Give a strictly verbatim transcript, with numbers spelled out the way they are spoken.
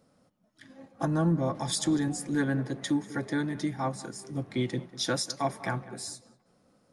A number of students live in the two fraternity houses located just off campus.